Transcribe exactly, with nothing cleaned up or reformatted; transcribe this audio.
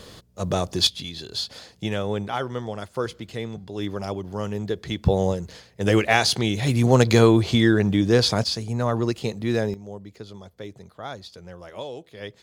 about this Jesus, you know. And I remember when I first became a believer and I would run into people and, and they would ask me, hey, do you want to go here and do this? And I'd say, you know, I really can't do that anymore because of my faith in Christ. And they were like, oh, okay.